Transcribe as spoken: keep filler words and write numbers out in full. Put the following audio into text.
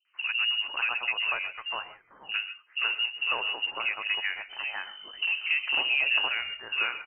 Social